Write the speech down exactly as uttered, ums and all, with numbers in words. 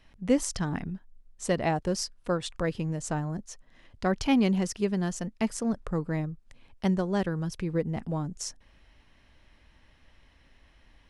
"This time," said Athos, first breaking the silence, "D'Artagnan has given us an excellent program, and the letter must be written at once."